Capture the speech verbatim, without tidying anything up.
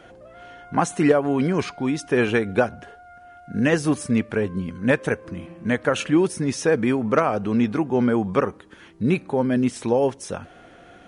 Mastiljavu njušku isteže gad, ne zucni pred njim, ne trepni, neka šljucni sebi u bradu, ni drugome u brk, nikome ni slovca.